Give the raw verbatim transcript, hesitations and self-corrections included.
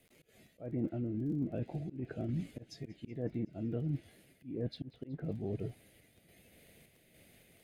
Bei den anonymen Alkoholikern erzählt jeder den anderen, wie er zum Trinker wurde.